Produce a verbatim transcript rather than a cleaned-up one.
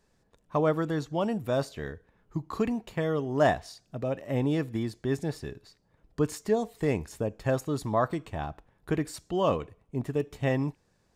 However, there's one investor who couldn't care less about any of these businesses, but still thinks that Tesla's market cap could explode into the ten